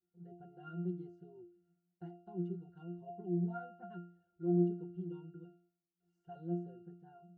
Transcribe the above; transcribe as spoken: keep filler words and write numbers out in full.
ในพระนามพระเยซูแตะต้องชีวิตของเขาขอพระองค์วางพระหัตถ์ลงบนชีวิตของพี่น้องด้วยสรรเสริญพระเจ้า